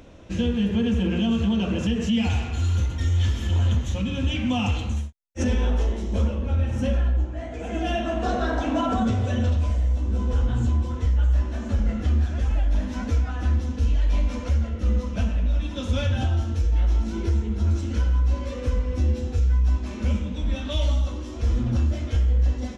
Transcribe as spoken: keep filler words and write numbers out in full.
Después de este programa tenemos la presencia Sonido Enigma.